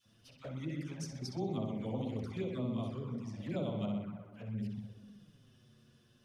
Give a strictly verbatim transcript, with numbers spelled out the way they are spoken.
Ich habe bei mir die Grenzen gezogen habe und warum ich auch Triathlon mache und diese Jedermann-Rennen nicht